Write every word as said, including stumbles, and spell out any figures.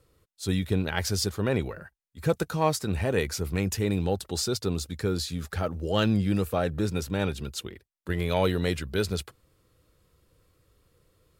so you can access it from anywhere. You cut the cost and headaches of maintaining multiple systems because you've got one unified business management suite, bringing all your major business